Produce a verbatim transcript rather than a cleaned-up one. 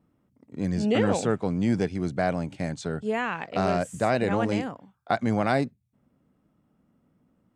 in his knew. inner circle knew that he was battling cancer. Yeah, it was, uh, died at no only. One knew. I mean, when I